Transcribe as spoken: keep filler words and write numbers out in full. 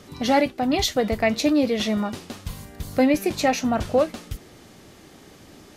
Жарить, помешивая до окончания режима. Поместить в чашу морковь,